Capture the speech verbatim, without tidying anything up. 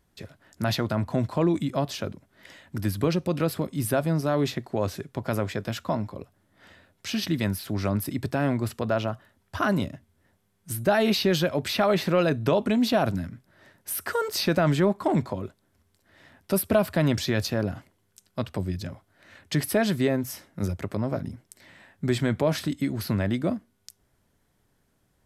Nasiał tam kąkolu i odszedł. Gdy zboże podrosło i zawiązały się kłosy, pokazał się też kąkol. Przyszli więc służący i pytają gospodarza: Panie, zdaje się, że obsiałeś rolę dobrym ziarnem. Skąd się tam wziął kąkol? To sprawka nieprzyjaciela, odpowiedział. Czy chcesz więc, zaproponowali, byśmy poszli i usunęli go?